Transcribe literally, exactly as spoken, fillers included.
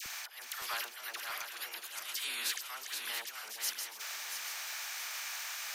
and provided an enough to use content management.